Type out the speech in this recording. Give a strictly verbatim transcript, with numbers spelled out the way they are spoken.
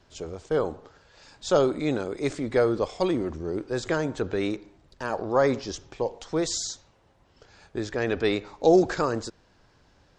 of a film. So, you know, if you go the Hollywood route, there's going to be outrageous plot twists. There's going to be all kinds of